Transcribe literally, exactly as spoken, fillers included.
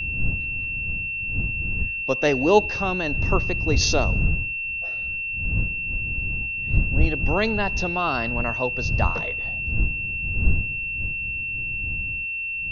But they will come, and perfectly so. We need to bring that to mind when our hope has died.